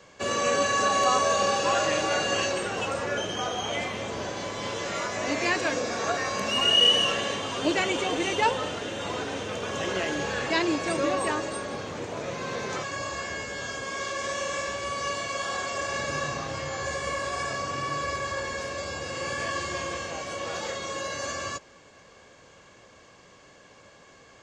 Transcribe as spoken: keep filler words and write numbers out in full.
क्या चढ़ू क्या नीचे उभरे जाओ क्या नीचे उभरे क्या